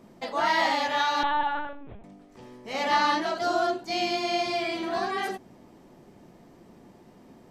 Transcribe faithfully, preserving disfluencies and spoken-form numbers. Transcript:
Guerra, erano tutti